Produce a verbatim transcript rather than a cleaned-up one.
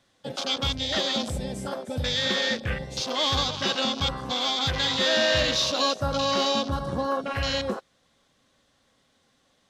شاطر آمد خانه شاطر آمد خانه